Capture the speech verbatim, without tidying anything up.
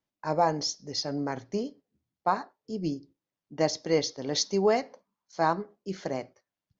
Abans de Sant Martí, pa i vi; després de l'estiuet, fam i fred.